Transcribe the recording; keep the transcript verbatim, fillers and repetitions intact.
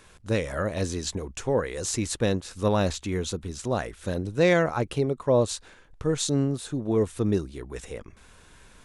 There, as is notorious, he spent the last years of his life, and there I came across persons who were familiar with him.